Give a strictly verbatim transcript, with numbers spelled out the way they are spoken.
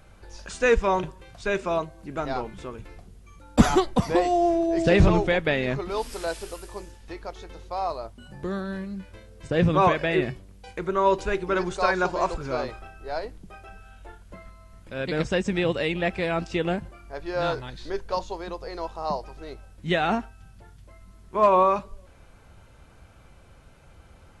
Stefan, Stefan, je bent ja. dom, sorry. Ja, nee, oh. Stefan, hoe ver ben je? Ik heb gelul te letten dat ik gewoon dik had zitten falen. Burn. Stefan, hoe ver ben je? Ik, ik ben al twee keer bij de woestijn level afgegaan. Jij? Uh, ben je nog steeds in wereld één lekker aan het chillen? Heb je ja, nice. Mid-Castle wereld één al gehaald, of niet? Ja. Wow.